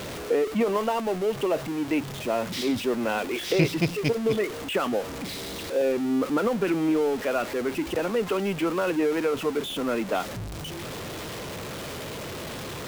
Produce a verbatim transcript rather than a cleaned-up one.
Eh, io non amo molto la timidezza nei giornali e secondo me, diciamo, ehm, ma non per un mio carattere, perché chiaramente ogni giornale deve avere la sua personalità.